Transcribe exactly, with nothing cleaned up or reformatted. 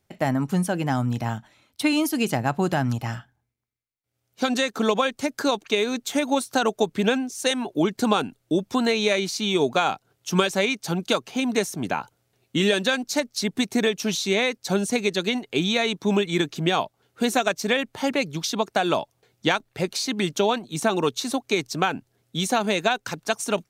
했다는 분석이 나옵니다. 최인수 기자가 보도합니다. 현재 글로벌 테크 업계의 최고 스타로 꼽히는 샘 올트먼 오픈에이아이 씨이오가 주말 사이 전격 해임됐습니다. 일 년 전 챗 지피티를 출시해 전 세계적인 에이아이 붐을 일으키며 회사 가치를 팔백육십억 달러, 약 백십일조 원 이상으로 치솟게 했지만 이사 회가 갑작스럽게